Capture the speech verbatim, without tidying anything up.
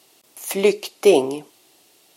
flykting